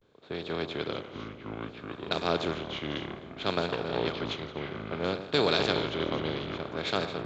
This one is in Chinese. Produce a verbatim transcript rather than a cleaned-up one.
所以就会觉得，哪怕就是去上班可能也会轻松一点。可能对我来讲有这方面的影响，在上一份